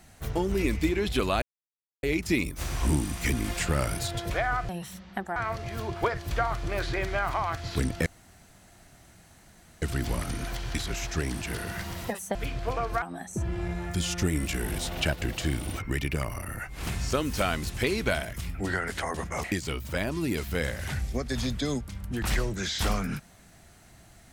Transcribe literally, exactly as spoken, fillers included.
Only in theaters July eighteenth. Who can you trust? They are around you with darkness in their hearts. When e- everyone is a stranger. People around us. The Strangers, Chapter two, rated R. Sometimes payback. We gotta talk about is a family affair. What did you do? You killed his son.